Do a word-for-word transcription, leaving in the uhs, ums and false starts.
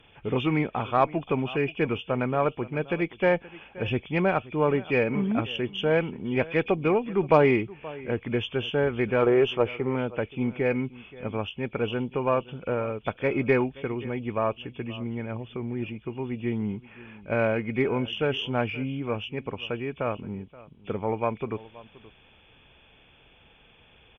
Rozumím a chápu, k tomu se ještě dostaneme, ale pojďme tedy k té, řekněme, aktualitě. Mm-hmm. A sice, jaké to bylo v Dubaji, kde jste se vydali s vaším tatínkem vlastně prezentovat eh, také ideu, kterou znají diváci, tedy zmíněného filmu Jiříkovo vidění, eh, kdy on se snaží vlastně prosadit a trvalo vám to do